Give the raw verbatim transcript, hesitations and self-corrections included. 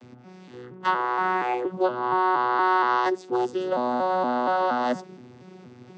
I once was lost.